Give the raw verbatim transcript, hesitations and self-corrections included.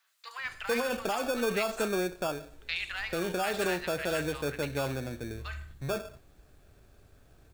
तो भाई ट्राई कर लो, जॉब कर लो एक साल, कहीं ट्राई करो fresher as a fresher job लेने के लिए। बट